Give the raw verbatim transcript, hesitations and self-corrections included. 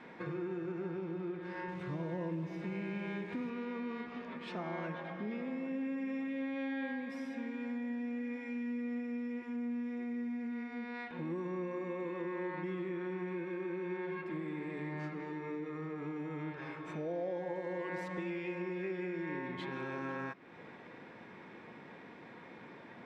From sea to shining sea, oh beautiful for spacious.